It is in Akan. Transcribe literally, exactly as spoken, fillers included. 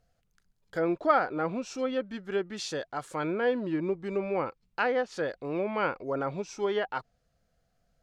Kanko a n'ahosuo yɛ bibire bi hyɛ afannan mmienu binom a ayɛ sɛ nwoma a wɔn ahosuo yɛ ak